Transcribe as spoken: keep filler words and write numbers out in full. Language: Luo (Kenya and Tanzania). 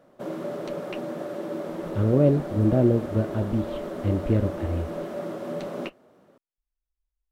Ang'wen gi ndalo ga abich en piero ariyo.